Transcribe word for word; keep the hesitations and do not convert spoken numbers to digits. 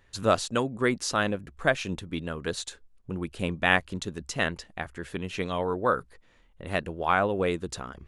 Thus, no great sign of depression to be noticed when we came back into the tent after finishing our work and had to while away the time.